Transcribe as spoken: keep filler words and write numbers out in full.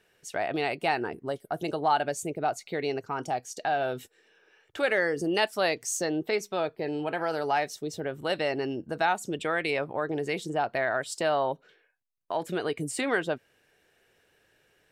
right? I mean, again, I like I think a lot of us think about security in the context of Twitters and Netflix and Facebook and whatever other lives we sort of live in. And the vast majority of organizations out there are still ultimately consumers of